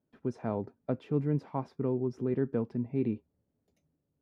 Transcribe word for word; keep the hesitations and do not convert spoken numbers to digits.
was held, a children's hospital was later built in Haiti.